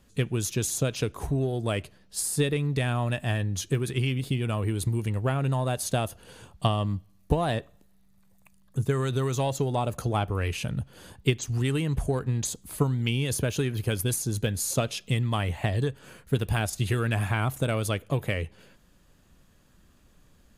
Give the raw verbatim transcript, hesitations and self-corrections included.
it was just such a cool, like, sitting down, and it was, he, he you know, he was moving around and all that stuff. Um, but there were, there was also a lot of collaboration. It's really important for me, especially because this has been such in my head for the past year and a half, that I was like, okay,